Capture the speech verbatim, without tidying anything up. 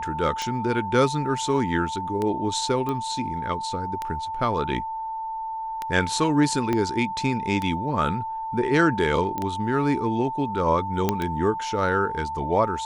introduction that a dozen or so years ago was seldom seen outside the principality. And so recently as eighteen eighty-one, the Airedale was merely a local dog known in Yorkshire as the water